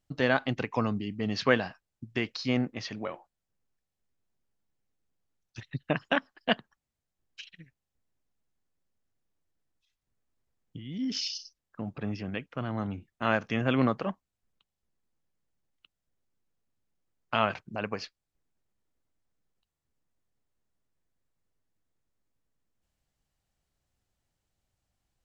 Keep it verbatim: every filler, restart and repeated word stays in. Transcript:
frontera entre Colombia y Venezuela. ¿De quién es el huevo? Ish, comprensión lectora, mami. A ver, ¿tienes algún otro? A ver, dale pues.